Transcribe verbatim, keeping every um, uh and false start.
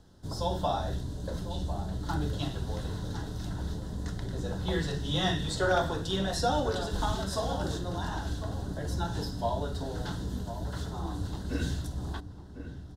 sulfide, sulfide, kind of can't avoid it, kind of can't avoid it, because it appears at the end. You start off with D M S O, which is a common solvent in the lab. Right? It's not this volatile, volatile um,